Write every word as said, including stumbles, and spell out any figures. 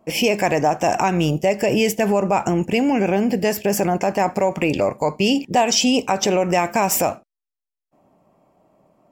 fiecare dată aminte că este vorba în primul rând despre sănătatea propriilor copii, dar și a celor de acasă.